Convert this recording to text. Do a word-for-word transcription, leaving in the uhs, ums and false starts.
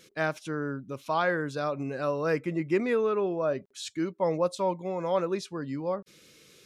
after the fires out in L A. Can you give me a little like scoop on what's all going on, at least where you are?